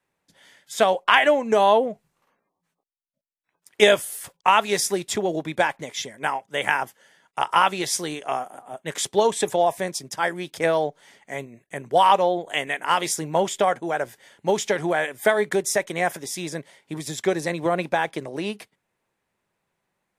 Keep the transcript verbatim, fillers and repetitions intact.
So I don't know if, obviously, Tua will be back next year. Now, they have, uh, obviously, uh, an explosive offense in Tyreek Hill and and Waddle, and then, obviously, Mostert, who had a Mostert, who had a very good second half of the season. He was as good as any running back in the league.